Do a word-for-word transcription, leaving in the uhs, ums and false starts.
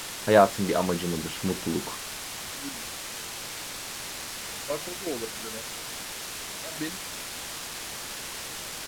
Hayatın bir amacı mıdır? Mutluluk. Bak o da olabilir. Benim